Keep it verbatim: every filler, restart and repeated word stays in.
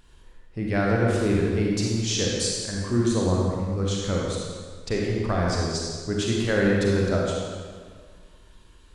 He gathered a fleet of eighteen ships and cruised along the English coast, taking prizes, which he carried to the Dutch.